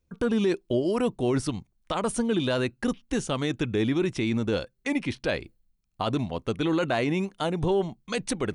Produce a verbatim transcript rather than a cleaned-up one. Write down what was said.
ഹോട്ടലിലെ ഓരോ കോഴ്സും തടസ്സങ്ങളില്ലാതെ കൃത്യസമയത്ത് ഡെലിവറി ചെയ്യുന്നത് എനിക്കിഷ്ടായി. അത് മൊത്തത്തിലുള്ള ഡൈനിംഗ് അനുഭവം മെച്ചപ്പെടുത്തി.